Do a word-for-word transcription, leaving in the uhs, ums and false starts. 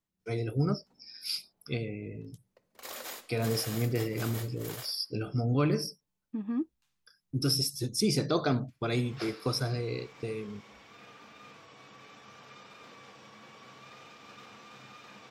rey de los hunos, eh, que eran descendientes, digamos, de los, de los mongoles. Uh-huh. Entonces, sí, se tocan por ahí de cosas de, de